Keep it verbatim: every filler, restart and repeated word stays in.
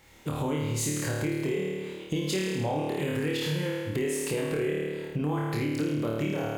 ᱦᱳᱭ ᱦᱤᱸᱥᱤᱫ ᱠᱷᱟᱹᱛᱤᱨ ᱛᱮ ᱤᱧ ᱪᱮᱫ ᱢᱟᱣᱩᱱᱴ ᱮᱵᱷᱟᱨᱮᱥᱴ ᱨᱮ ᱵᱮᱥ ᱠᱮᱢᱯ ᱨᱮ ᱱᱚᱣᱟ ᱴᱨᱤᱯ ᱫᱚᱧ ᱵᱟᱹᱛᱤᱞᱟ?